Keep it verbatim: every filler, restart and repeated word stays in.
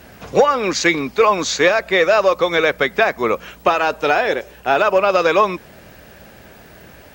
Juan Cintrón se ha quedado con el espectáculo para traer a la Bonada de Londres.